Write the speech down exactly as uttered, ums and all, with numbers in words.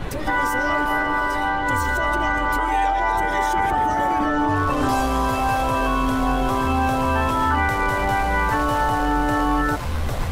Taking his life. This fucking opportunity, I gotta take this shit for